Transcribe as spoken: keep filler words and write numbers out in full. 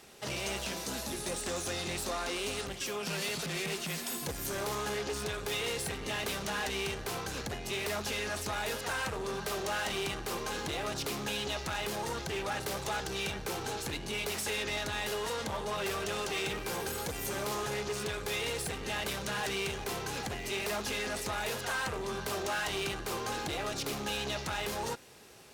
Теперь слезы не свои, но чужие плечи. Поцелуй без любви сегодня не в новинку. Потерял вчера свою вторую половинку. Девочки меня поймут и возьмут в обнимку. Среди них себе найду новую любимку. Поцелуй без любви сегодня не в новинку. Потерял вчера свою вторую половинку. Девочки меня поймут.